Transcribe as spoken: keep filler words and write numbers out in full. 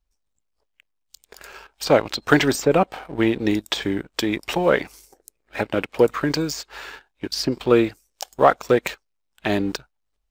So once the printer is set up, we need to deploy. We have no deployed printers. You'd simply right click and